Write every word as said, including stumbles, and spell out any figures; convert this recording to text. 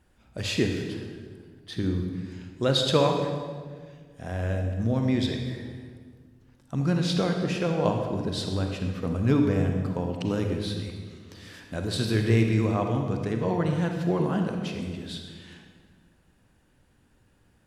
A shift to less talk and more music. I'm going to start the show off with a selection from a new band called Legacy. Now, this is their debut album, but they've already had four lineup changes.